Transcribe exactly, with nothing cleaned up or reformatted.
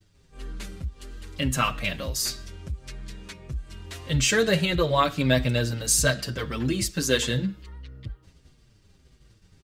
and top handles. Ensure the handle locking mechanism is set to the release position